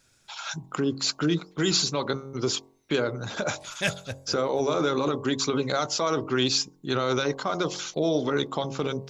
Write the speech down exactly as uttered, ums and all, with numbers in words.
Greeks, Greek, Greece is not going to disappear. So although there are a lot of Greeks living outside of Greece, you know, they're kind of all very confident